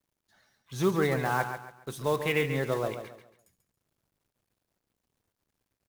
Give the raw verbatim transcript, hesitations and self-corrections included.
Zhubriansk was located near the lake.